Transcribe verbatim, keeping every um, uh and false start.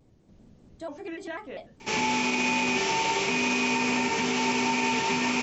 Don't forget the jacket.